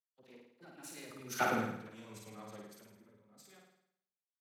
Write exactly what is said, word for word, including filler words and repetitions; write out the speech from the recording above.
Násilie, ako my už chápeme, to nie len z toho naozaj extrémnych prípadov násilia.